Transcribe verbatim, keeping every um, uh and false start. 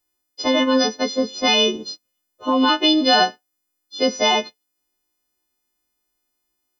I should say, pull my finger, she said.